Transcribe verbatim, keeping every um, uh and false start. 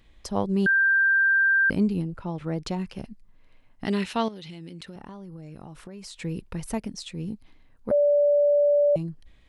told me an Indian called Red Jacket, and I followed him into an alleyway off Ray Street by second Street, where